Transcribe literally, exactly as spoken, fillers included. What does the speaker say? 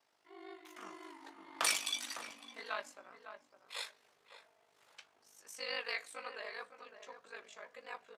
Senin reaksiyonu da hele. Bu çok güzel bir şarkı. Ne yapıyorsun?